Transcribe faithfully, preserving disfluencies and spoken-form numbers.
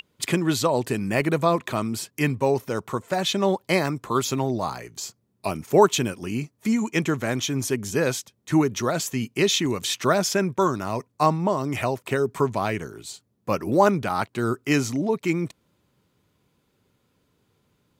can result in negative outcomes in both their professional and personal lives. Unfortunately, few interventions exist to address the issue of stress and burnout among healthcare providers. But one doctor is looking